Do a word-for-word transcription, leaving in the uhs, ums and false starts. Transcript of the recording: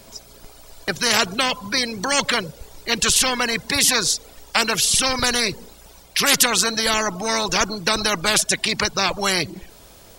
if they had not been broken into so many pieces, and if so many traitors in the Arab world hadn't done their best to keep it that way,